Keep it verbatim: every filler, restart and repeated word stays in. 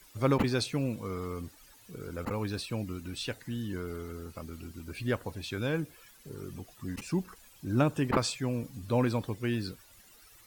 valorisation, euh, euh, la valorisation de, de circuits, euh, enfin de, de, de filières professionnelles, euh, beaucoup plus souple, l'intégration dans les entreprises